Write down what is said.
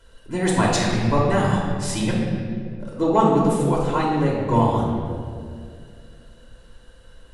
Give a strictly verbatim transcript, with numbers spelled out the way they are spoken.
There's my champion bug now. See him? The one with the fourth hind leg gone.